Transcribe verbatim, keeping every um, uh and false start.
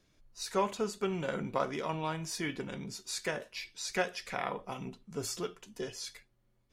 Scott has been known by the online pseudonyms Sketch, Sketchcow, and The Slipped Disc.